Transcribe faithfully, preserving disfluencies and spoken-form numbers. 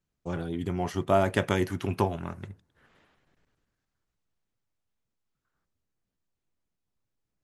Voilà, évidemment, je veux pas accaparer tout ton temps, hein, mais-